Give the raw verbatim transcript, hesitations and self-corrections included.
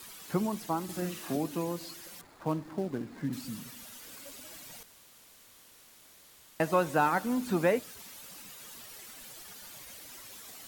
fünfundzwanzig Fotos von Vogelfüßen. Er soll sagen, zu welchem